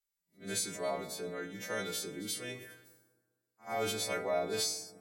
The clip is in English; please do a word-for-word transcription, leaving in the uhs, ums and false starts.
Missus Robinson, are you trying to seduce me? I was just like, wow, this